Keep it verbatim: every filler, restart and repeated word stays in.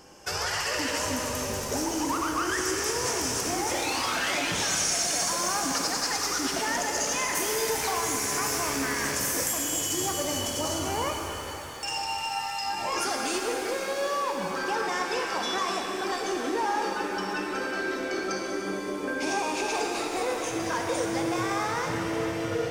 ขอดื่มแล้วนะ